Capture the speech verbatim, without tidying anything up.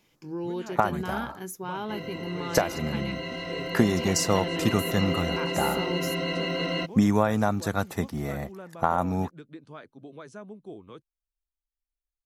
broader than that as well. I think the mind 짜증은 그에게서 비롯된 거였다. 미화의 남자가 되기에 아무